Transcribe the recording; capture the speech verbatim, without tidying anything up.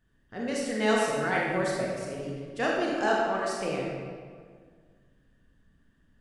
"I'm Mister Nelson, riding horseback," said he, jumping up on a stand.